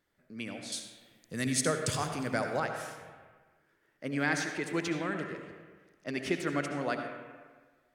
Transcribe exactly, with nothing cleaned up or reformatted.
meals, and then you start talking about life. And you ask your kids, what'd you learn today? And the kids are much more like,